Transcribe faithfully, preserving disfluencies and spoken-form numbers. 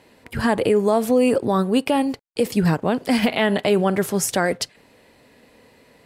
you had a lovely long weekend, if you had one, and a wonderful start